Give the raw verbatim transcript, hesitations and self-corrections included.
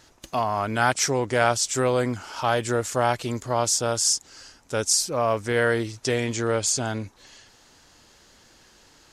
uh, natural gas drilling, hydrofracking process that's uh, very dangerous and